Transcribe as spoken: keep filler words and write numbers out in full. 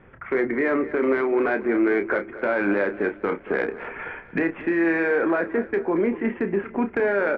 frecvență în una din capitalele acestor țări. Deci, la aceste comisii se discută